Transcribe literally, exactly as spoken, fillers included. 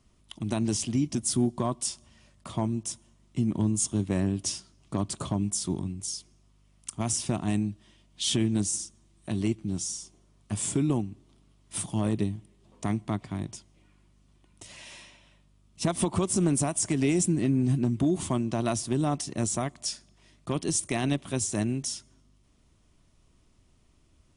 Und dann das Lied dazu, Gott kommt in unsere Welt, Gott kommt zu uns. Was für ein schönes Erlebnis, Erfüllung, Freude, Dankbarkeit. Ich habe vor kurzem einen Satz gelesen in einem Buch von Dallas Willard. Er sagt, Gott ist gerne präsent,